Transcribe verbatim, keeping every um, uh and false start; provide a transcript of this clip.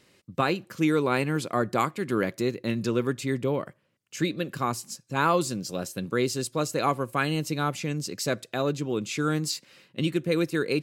Bite Clear Aligners are doctor-directed and delivered to your door. Treatment costs thousands less than braces, plus they offer financing options, accept eligible insurance, and you could pay with your H